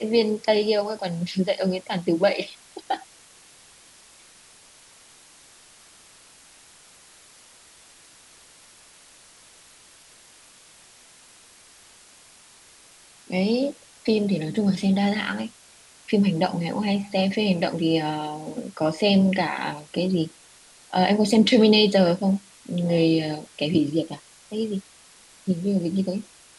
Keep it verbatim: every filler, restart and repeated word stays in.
viên Tây kia ông ấy còn dạy ông ấy toàn từ bậy. Đấy, phim thì nói chung là xem đa dạng ấy. Phim hành động này cũng hay xem. Phim hành động thì ờ, có xem cả cái gì. Ờ, em có xem Terminator không? Người ờ, kẻ hủy diệt à? Cái gì? Hình như là cái gì đấy.